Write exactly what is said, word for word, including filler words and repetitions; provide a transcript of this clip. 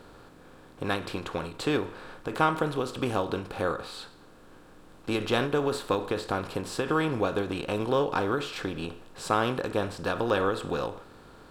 In nineteen twenty-two, the conference was to be held in Paris. The agenda was focused on considering whether the Anglo-Irish Treaty, signed against De Valera's will,